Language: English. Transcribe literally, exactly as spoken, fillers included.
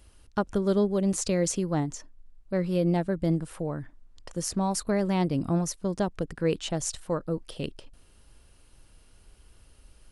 Up the little wooden stairs he went, where he had never been before, to the small square landing almost filled up with the great chest for oat cake.